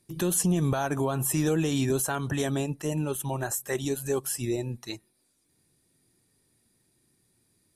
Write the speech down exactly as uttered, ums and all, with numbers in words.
Estos sin embargo han sido leídos ampliamente en los monasterios de Occidente.